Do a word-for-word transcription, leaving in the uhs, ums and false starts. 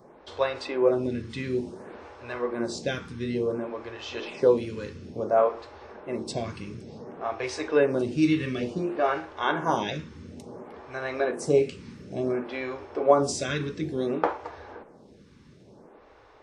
explain to you what I'm going to do, and then we're going to stop the video, and then we're going to just show you it without any talking. Uh, basically, I'm going to heat it in my heat gun on high, and then I'm going to take, and I'm going to do the one side with the green,